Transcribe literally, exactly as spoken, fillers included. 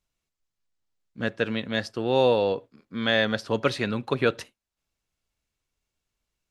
Me, termi- me estuvo, me, me estuvo persiguiendo un coyote.